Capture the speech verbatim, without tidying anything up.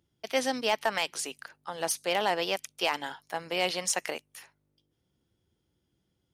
Aquest és enviat a Mèxic, on l'espera la bella Tatiana, també agent secret.